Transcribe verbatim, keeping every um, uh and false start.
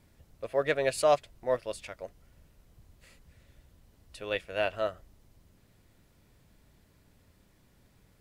before giving a soft, mirthless chuckle. Too late for that, huh?